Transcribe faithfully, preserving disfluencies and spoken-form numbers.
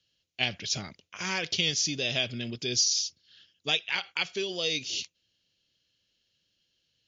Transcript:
after time. I can't see that happening with this. Like, I, I feel like